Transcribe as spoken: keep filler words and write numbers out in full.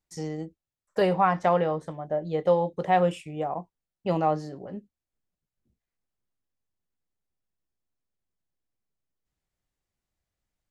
实对话交流什么的也都不太会需要用到日文。